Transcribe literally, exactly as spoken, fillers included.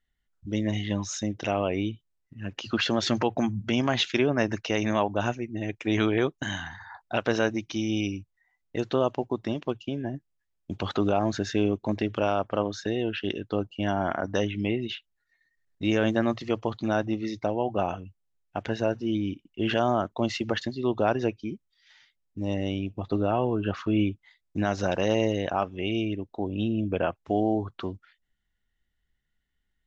bem na região central aí. Aqui costuma ser um pouco bem mais frio, né, do que aí no Algarve, né, creio eu. Apesar de que eu tô há pouco tempo aqui, né, em Portugal, não sei se eu contei para para você, eu, che- eu tô aqui há, há dez meses e eu ainda não tive a oportunidade de visitar o Algarve. Apesar de eu já conheci bastante lugares aqui, né, em Portugal, eu já fui em Nazaré, Aveiro, Coimbra, Porto.